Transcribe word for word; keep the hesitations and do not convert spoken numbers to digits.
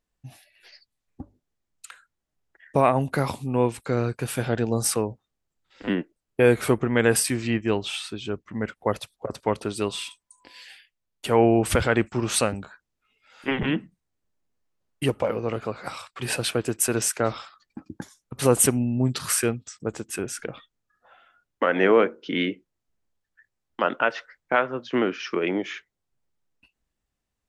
Pá, há um carro novo que a, que a Ferrari lançou, Hum, é, que foi o primeiro S U V deles, ou seja, o primeiro quarto, quatro portas deles, que é o Ferrari Puro Sangue. uhum. E opá, eu adoro aquele carro, por isso acho que vai ter de ser esse carro. Apesar de ser muito recente, vai ter de ser esse carro. Mano, eu aqui, mano, acho que a casa dos meus sonhos